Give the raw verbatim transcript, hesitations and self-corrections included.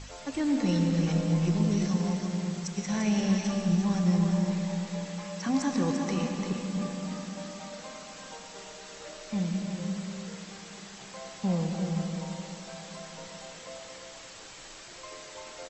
파견돼 있는 미국에서 지사에서 근무하는 상사들 어때? 응. 어.